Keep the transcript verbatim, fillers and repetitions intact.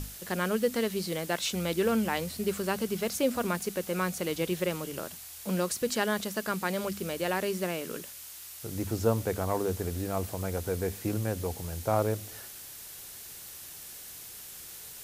Pe canalul de televiziune, dar și în mediul online, sunt difuzate diverse informații pe tema înțelegerii vremurilor. Un loc special în această campanie multimedia are Israelul. Difuzăm pe canalul de televiziune Alfa Omega T V filme, documentare,